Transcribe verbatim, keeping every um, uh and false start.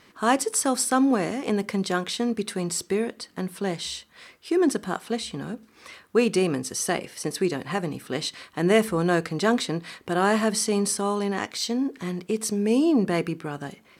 hides itself somewhere in the conjunction between spirit and flesh. Humans are part flesh, you know. We demons are safe, since we don't have any flesh, and therefore no conjunction, but I have seen soul in action, and it's mean, baby brother.